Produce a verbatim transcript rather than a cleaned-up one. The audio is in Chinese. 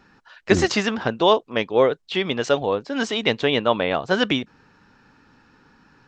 可是其实很多美国居民的生活真的是一点尊严都没有，甚至比